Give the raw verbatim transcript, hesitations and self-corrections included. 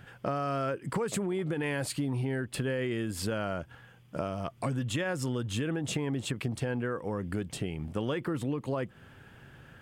Uh, question we've been asking here today is, uh, uh, are the Jazz a legitimate championship contender or a good team? The Lakers look like